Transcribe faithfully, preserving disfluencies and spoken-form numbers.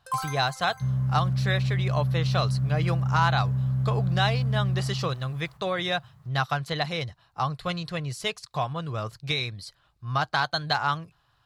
Siyasat ang Treasury officials ngayong araw kaugnay ng desisyon ng Victoria na kanselahin ang twenty twenty-six Commonwealth Games. Matatandaang